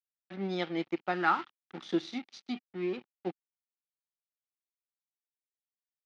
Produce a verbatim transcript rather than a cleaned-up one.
L'avenir n'était pas là pour se substituer au